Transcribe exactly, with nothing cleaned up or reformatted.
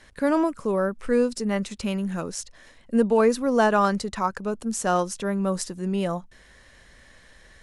Colonel McClure proved an entertaining host, and the boys were led on to talk about themselves during most of the meal.